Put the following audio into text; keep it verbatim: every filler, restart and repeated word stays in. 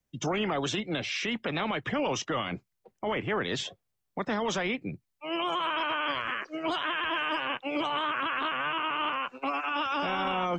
dream I was eating a sheep, and now my pillow's gone. Oh, wait, here it is. What the hell was I eating? Oh,